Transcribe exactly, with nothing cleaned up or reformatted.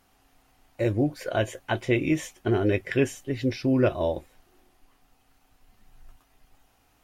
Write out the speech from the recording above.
Er wuchs als Atheist an einer christlichen Schule auf.